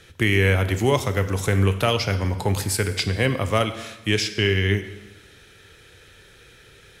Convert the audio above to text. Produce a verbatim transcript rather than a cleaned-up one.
פי הדיווח, אגב, לוחם לוטר שהיה במקום חיסד את שניהם, אבל יש...